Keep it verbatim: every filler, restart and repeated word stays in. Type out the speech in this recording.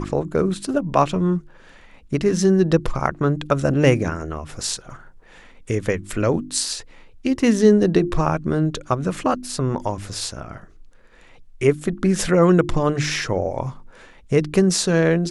bottle goes to the bottom, it is in the department of the Lagan officer. If it floats, it is in the department of the flotsam officer. If it be thrown upon shore, it concerns